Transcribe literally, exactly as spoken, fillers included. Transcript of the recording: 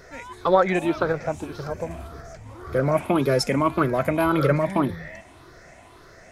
I want you to do second attempt if you can help him. Get him off point, guys. Get him on point. Lock him down and get him on point.